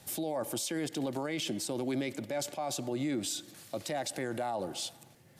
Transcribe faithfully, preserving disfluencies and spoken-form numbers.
floor for serious deliberation so that we make the best possible use of taxpayer dollars.